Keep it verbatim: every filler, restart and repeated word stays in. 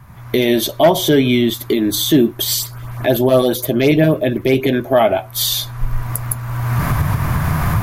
is also used in soups, as well as tomato and bacon products.